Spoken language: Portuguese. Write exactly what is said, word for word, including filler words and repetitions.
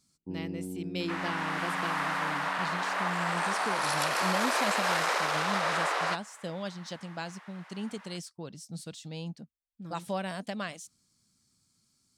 Né, nesse meio da das bases aí. A gente tem muitas cores, né, não só essa base que tá vendo, mas já são a gente já tem base com trinta e três cores no sortimento, lá Nossa. fora até mais.